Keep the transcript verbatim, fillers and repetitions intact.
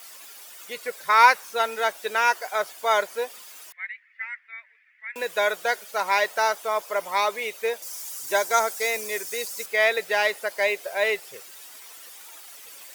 किछु खास संरचनाक स्पर्श परीक्षा सँ उत्पन्न दर्दक सहायता सँ प्रभावित जगह के निर्दिष्ट कयल जा सकैत अछि।